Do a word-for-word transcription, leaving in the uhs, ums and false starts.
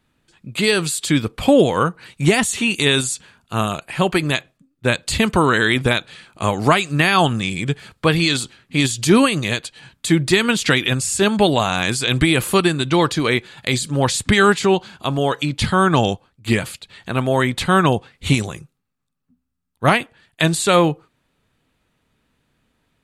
gives to the poor, yes, he is uh, helping that that temporary, that uh, right now need, but he is he is doing it to demonstrate and symbolize and be a foot in the door to a, a more spiritual, a more eternal gift and a more eternal healing. Right? And so